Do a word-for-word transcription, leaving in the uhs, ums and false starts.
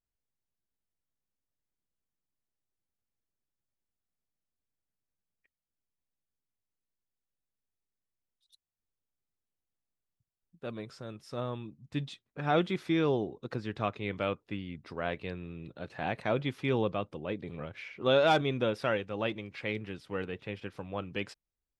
That makes sense. Um, did you, how did you feel, because you're talking about the dragon attack, how did you feel about the lightning rush? Li- I mean the sorry, the lightning changes where they changed it from one big